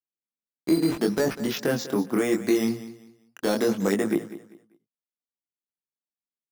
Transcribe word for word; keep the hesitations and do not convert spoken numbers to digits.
It is the best distance to Great Being, Gardens by the Bay.